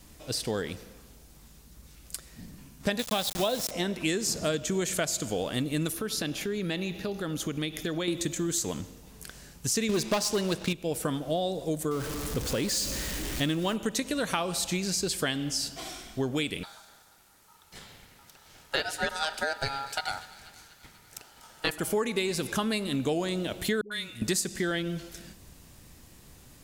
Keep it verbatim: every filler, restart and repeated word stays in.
a story. Pentecost was and is a Jewish festival, and in the first century, many pilgrims would make their way to Jerusalem. The city was bustling with people from all over the place, and in one particular house, Jesus' friends were waiting. After forty days of coming and going, appearing and disappearing,